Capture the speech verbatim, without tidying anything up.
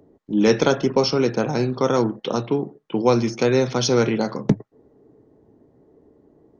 Letra tipo-soil eta eraginkorra hautatu dugu aldizkariaren fase berrirako.